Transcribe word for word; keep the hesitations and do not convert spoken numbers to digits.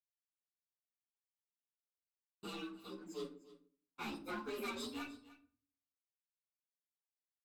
Entendi. Ah, então, coisa linda.